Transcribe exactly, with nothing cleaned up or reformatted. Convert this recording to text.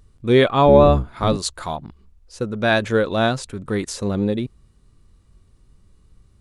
"The hour has come," said the Badger at last, with great solemnity.